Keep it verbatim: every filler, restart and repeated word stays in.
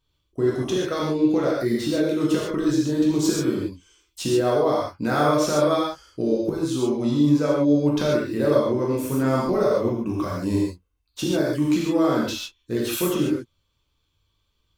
kwe kuteeka mu nkola ekiragiro kya Pulezidenti Museveni kye yawa n'abasaba okwezza obuyinza bw'obutale era bagwe bamufuna mpola babuddukanye. Kinajjukirwa nti ekifo kino